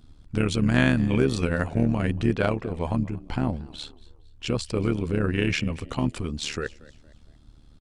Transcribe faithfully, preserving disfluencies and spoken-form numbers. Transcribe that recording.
There's a man lives there whom I did out of a hundred pounds. Just a little variation of the confidence trick.